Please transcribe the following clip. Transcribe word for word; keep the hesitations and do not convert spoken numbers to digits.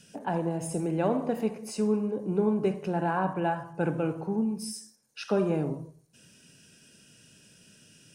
Ha ina semegliont affecziun nundeclarabla per balcuns sco jeu.